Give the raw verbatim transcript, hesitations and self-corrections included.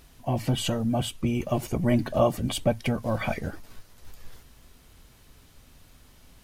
Officer must be of the rank of Inspector or higher.